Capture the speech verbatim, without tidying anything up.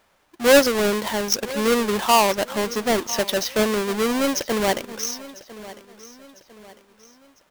Mooreswind has a community hall that holds events such as family reunions and weddings.